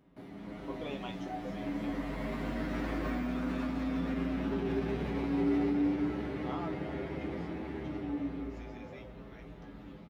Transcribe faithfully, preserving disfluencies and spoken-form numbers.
¿Por qué le llamáis subterráneo? Ah, sí, sí, sí.